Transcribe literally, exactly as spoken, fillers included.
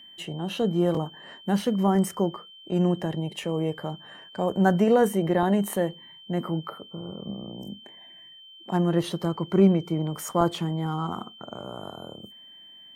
naša djela, našeg vanjskog i unutarnjeg čovjeka, kao nadilazi granice nekog, um, ajmo reći to tako, primitivnog shvaćanja uh,